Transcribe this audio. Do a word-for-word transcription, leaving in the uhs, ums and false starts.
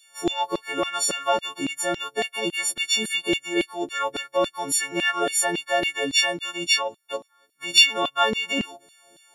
Vicino a Bagni di Lu.